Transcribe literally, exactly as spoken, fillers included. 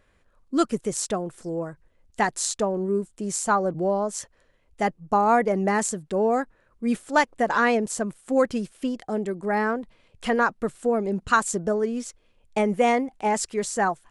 Look at this stone floor, that stone roof, these solid walls, that barred and massive door. Reflect that I am some forty feet underground, cannot perform impossibilities, and then ask yourself